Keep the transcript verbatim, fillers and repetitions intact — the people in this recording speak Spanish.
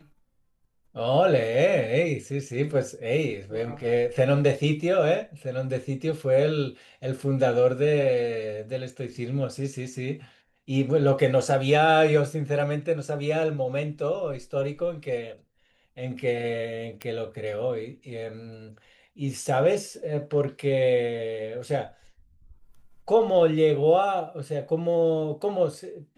Ole, ey, sí, sí, pues, ey, veo Bueno, que Zenón de Sitio, ¿eh? Zenón de Sitio fue el, el fundador de- del estoicismo, sí, sí, sí. Y bueno, lo que no sabía, yo sinceramente no sabía el momento histórico en que, en que, en que lo creó. Y, y, em, y sabes, eh, porque, o sea, ¿cómo llegó a, o sea, cómo, cómo se-